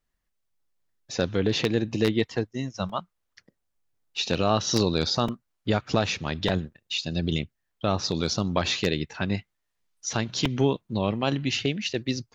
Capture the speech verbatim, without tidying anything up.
Mesela böyle şeyleri dile getirdiğin zaman işte rahatsız oluyorsan yaklaşma, gelme. İşte ne bileyim rahatsız oluyorsan başka yere git. Hani sanki bu normal bir şeymiş de biz